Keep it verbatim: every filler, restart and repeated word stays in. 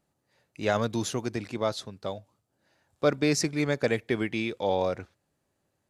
या मैं दूसरों के दिल की बात सुनता हूँ, पर बेसिकली मैं कनेक्टिविटी और